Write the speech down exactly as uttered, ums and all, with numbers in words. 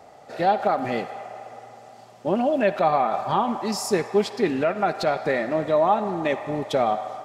क्या काम है? उन्होंने कहा हम इससे कुश्ती लड़ना चाहते हैं। नौजवान ने पूछा